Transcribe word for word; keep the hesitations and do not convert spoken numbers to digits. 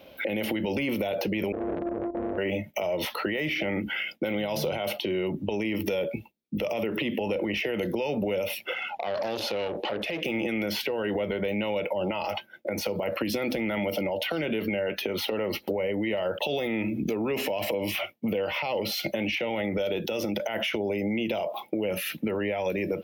And if we believe that to be the of creation, then we also have to believe that the other people that we share the globe with are also partaking in this story, whether they know it or not. And so by presenting them with an alternative narrative sort of way, we are pulling the roof off of their house and showing that it doesn't actually meet up with the reality that